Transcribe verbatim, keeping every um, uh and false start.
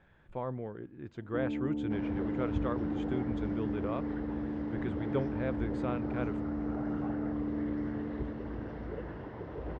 Far more, it's a grassroots initiative. We try to start with the students and build it up because we don't have the kind of